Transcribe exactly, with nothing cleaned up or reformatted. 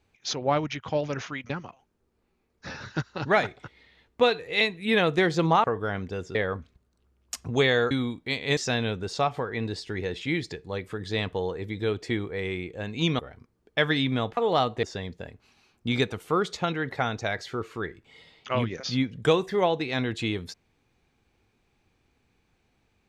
So why would you call that a free demo? Right. But, and you know, there's a mod program does there where you, and I know the software industry has used it. Like, for example, if you go to a an email program, every email portal out there, the same thing. You get the first hundred contacts for free. Oh, you, yes. You go through all the energy of